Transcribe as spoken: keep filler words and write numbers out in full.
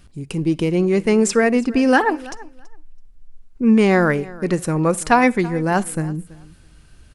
You can be getting your things ready to be left. Mary, it is almost time for your lesson.